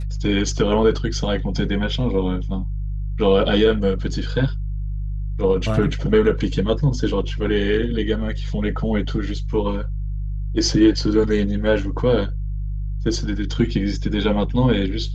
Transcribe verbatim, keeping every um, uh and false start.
C'était c'était vraiment des trucs sans raconter des machins, genre, euh, enfin, genre euh, I am euh, petit frère. Genre, tu peux, Ouais. tu peux même l'appliquer maintenant, c'est genre, tu vois les, les gamins qui font les cons et tout, juste pour euh, essayer de se donner une image ou quoi. euh, Tu sais, c'est des, des trucs qui existaient déjà maintenant et juste